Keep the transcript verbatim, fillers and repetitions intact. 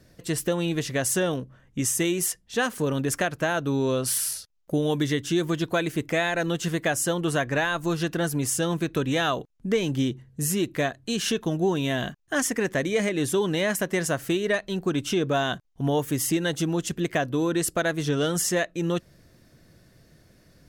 Estão em investigação e seis já foram descartados. Com o objetivo de qualificar a notificação dos agravos de transmissão vetorial, dengue, zika e chikungunya, a Secretaria realizou nesta terça-feira, em Curitiba, uma oficina de multiplicadores para vigilância e notificação